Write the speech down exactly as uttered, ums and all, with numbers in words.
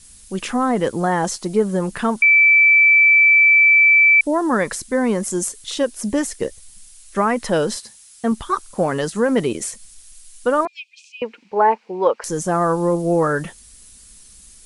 We tried at last to give them comfort. Former experiences ship's biscuit, dry toast, and popcorn as remedies, but only received black looks as our reward.